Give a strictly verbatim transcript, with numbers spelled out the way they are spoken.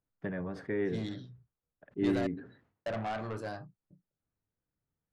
Tenemos que ir. Sí, yo también Y quiero armarlo, o sea,